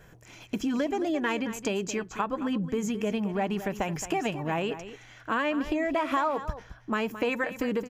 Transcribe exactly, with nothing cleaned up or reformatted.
If you live in the United States, you're probably busy getting ready for Thanksgiving, right? I'm here to help. My favorite food of